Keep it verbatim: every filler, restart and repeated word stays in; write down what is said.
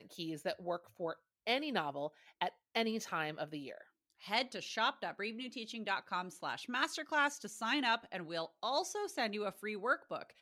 keys that work for any novel at any time of the year. Head to shop.bravenewteaching.com slash masterclass to sign up, and we'll also send you a free workbook